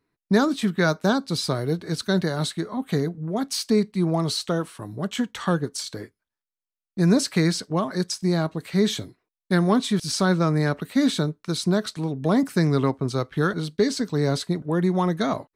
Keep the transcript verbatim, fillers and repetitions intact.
Now that you've got that decided, it's going to ask you, okay, what state do you want to start from? What's your target state? In this case, well, it's the application. And once you've decided on the application, this next little blank thing that opens up here is basically asking, where do you want to go?